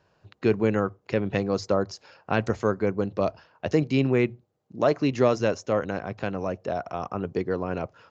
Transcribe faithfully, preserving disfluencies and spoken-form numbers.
Goodwin or Kevin Pangos starts. I'd prefer Goodwin, but I think Dean Wade likely draws that start, and I, I kind of like that uh, on a bigger lineup.